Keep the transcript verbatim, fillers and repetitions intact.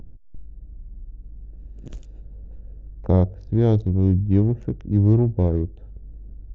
как связывают девушек и вырубают.